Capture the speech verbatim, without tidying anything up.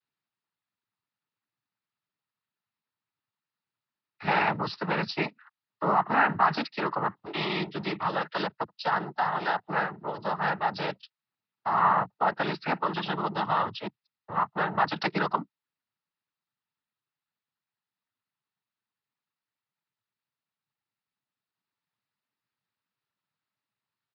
হ্যাঁ, বুঝতে পেরেছি। তো আপনার বাজেট কিরকম? আপনি যদি ভালো একটা ল্যাপটপ চান তাহলে আপনার বলতে হয় বাজেট আহ পঁয়তাল্লিশ থেকে পঞ্চাশের মধ্যে হওয়া উচিত। তো আপনার বাজেটটা কিরকম?